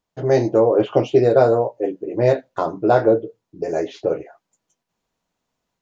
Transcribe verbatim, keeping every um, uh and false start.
Este segmento es considerado el primer unplugged de la historia.